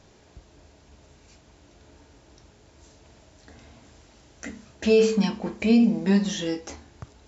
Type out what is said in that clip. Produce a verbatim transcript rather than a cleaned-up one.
песня купить бюджет.